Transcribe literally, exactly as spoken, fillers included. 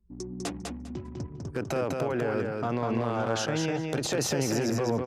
Это поле, оно на орошение. Предшественник здесь был